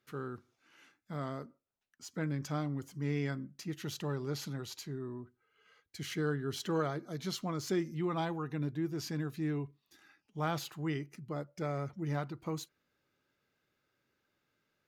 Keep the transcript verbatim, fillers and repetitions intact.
for uh, spending time with me and Teacher Story listeners to to share your story. I, I just want to say you and I were going to do this interview last week, but uh, we had to post.